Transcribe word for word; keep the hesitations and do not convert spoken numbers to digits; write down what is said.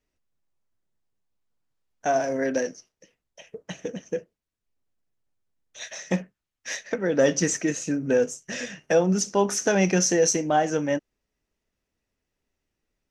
Ah, é verdade. É verdade, tinha esquecido dessa. É um dos poucos também que eu sei, assim, mais ou menos.